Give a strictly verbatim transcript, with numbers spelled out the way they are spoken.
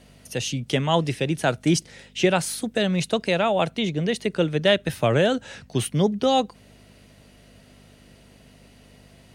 și chemau diferiți artiști și era super mișto că erau artiști. Gândește că îl vedeai pe Pharrell cu Snoop Dogg,